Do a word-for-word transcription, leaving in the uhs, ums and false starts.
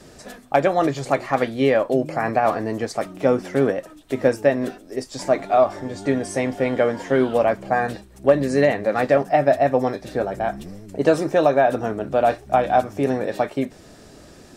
I don't want to just like have a year all planned out and then just like go through it, because then it's just like, oh, I'm just doing the same thing, going through what I've planned. When does it end? And I don't ever, ever want it to feel like that. It doesn't feel like that at the moment, but I, I have a feeling that if I keep